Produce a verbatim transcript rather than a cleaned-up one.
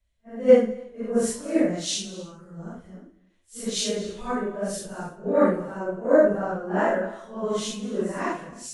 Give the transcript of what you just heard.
And then it was clear that she no longer loved him, since she had departed thus without warning, without a word, without a letter, although she knew his address.